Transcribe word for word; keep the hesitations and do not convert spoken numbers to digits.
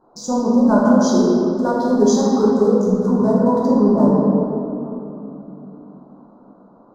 Surmonté d'un clocher, plein pied de chaque côté d'une tourelle octogonale.